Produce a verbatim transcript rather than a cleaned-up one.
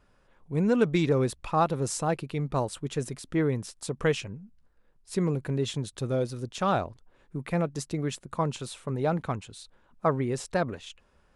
When the libido is part of a psychic impulse which has experienced suppression, similar conditions to those of the child, who cannot distinguish the conscious from the unconscious, are re-established.